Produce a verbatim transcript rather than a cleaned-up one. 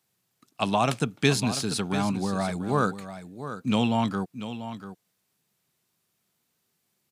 A lot of the businesses of the around businesses where I around work, where I work no longer, no longer